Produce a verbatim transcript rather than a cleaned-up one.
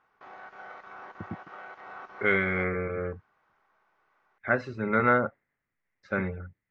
آه، حاسس إن أنا ثانية